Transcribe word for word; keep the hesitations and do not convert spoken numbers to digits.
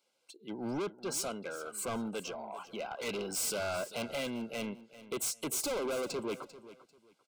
ripped asunder from the jaw. Yeah, it is, uh, and, and, and it's, it's still a relatively